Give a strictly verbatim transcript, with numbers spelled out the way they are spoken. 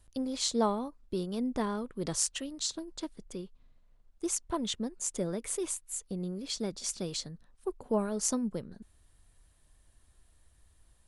English law being endowed with a strange longevity, this punishment still exists in English legislation for quarrelsome women.